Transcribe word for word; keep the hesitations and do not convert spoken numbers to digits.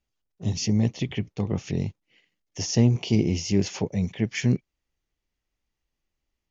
In symmetric cryptography, the same key is used for encryption